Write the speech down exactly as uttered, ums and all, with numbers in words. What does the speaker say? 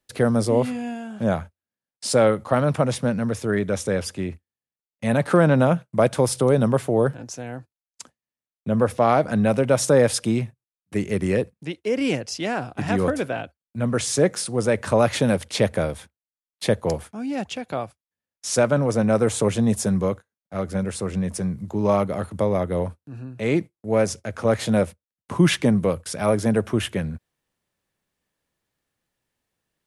Karamazov. Yeah. Yeah. So Crime and Punishment, number three, Dostoevsky. Anna Karenina by Tolstoy, number four. That's there. Number five, another Dostoevsky, The Idiot. The Idiot, yeah. I have heard of that. Number six was a collection of Chekhov. Chekhov. Oh, yeah, Chekhov. Seven was another Solzhenitsyn book, Alexander Solzhenitsyn, Gulag Archipelago. Mm-hmm. Eight was a collection of Pushkin books, Alexander Pushkin.